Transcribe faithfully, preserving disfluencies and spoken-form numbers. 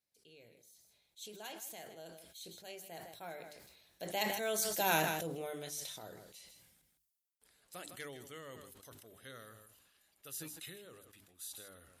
ears. She likes that look, she plays that part, but that girl's got the warmest heart. That girl there with purple hair doesn't care if people stare.